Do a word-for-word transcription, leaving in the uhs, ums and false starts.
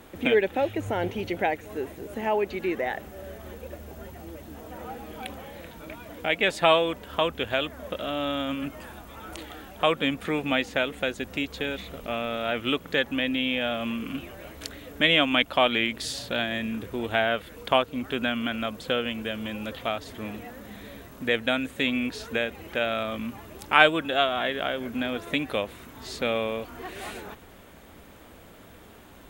If you were to focus on teaching practices, how would you do that? I guess how how to help, um, how to improve myself as a teacher. Uh, I've looked at many um, many of my colleagues and who have talking to them and observing them in the classroom. They've done things that um, I would uh, I, I would never think of. So